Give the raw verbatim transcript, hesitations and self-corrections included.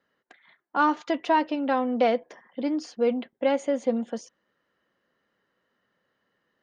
After tracking down Death, Rincewind presses him for